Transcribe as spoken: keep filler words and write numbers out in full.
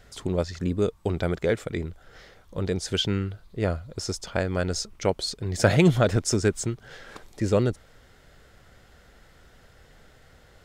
tun, was ich liebe und damit Geld verdienen. Und inzwischen, ja, ist es Teil meines Jobs, in dieser Hängematte zu sitzen, die Sonne